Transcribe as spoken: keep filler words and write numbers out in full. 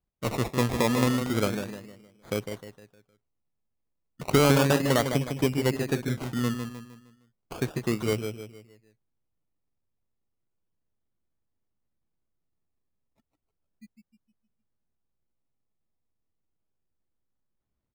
Essa expansão não é muito grande, certo? Porque ela vai demorar quanto tempo vai ter que ter essas coisas?